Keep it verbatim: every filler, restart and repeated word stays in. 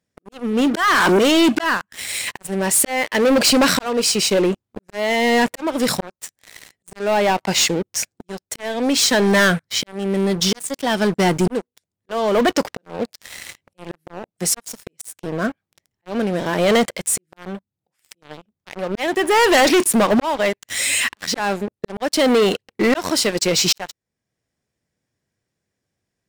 מי בא? מי בא? אז למעשה אני מגשימה חלום אישי שלי, ואתם מרוויחות. זה לא היה פשוט. יותר משנה שאני מנג'סת לה, אבל בעדינות, לא, לא בתוקפנות, וסוף סוף היא הסכימה. היום אני מראיינת את סיוון אופירי. אני אומרת את זה ויש לי צמרמורת. עכשיו, למרות שאני לא חושבת שיש אישה